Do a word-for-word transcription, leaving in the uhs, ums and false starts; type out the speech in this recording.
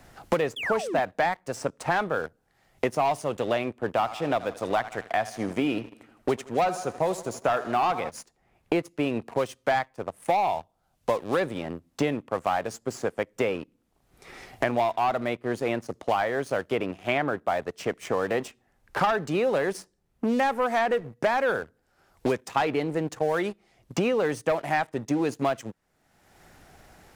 but has pushed that back to September. It's also delaying production of its electric S U V, which was supposed to start in August. It's being pushed back to the fall, but Rivian didn't provide a specific date. And while automakers and suppliers are getting hammered by the chip shortage, car dealers never had it better. With tight inventory, dealers don't have to do as much